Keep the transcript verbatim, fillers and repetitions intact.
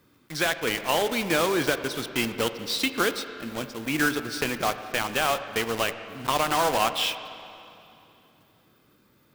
Exactly. All we know is that this was being built in secret, and once the leaders of the synagogue found out, they were like, not on our watch.